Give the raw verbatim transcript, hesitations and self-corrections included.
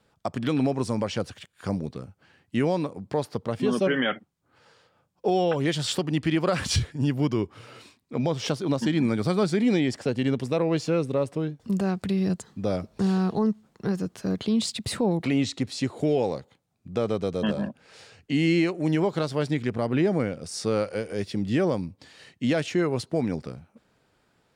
определенным образом обращаться к кому-то. И он просто профессор... Ну, например? О, я сейчас, чтобы не переврать, не буду... Может, сейчас у нас Ирина найдется. У нас Ирина есть, кстати. Ирина, поздоровайся. Здравствуй. Да, привет. Да. А, он этот клинический психолог. Клинический психолог. Да-да-да-да-да. Uh-huh. И у него как раз возникли проблемы с этим делом. И я что его вспомнил-то?